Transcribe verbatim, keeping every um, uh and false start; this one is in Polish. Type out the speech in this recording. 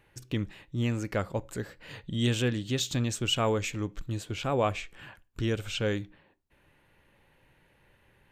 wszystkim językach obcych. Jeżeli jeszcze nie słyszałeś lub nie słyszałaś pierwszej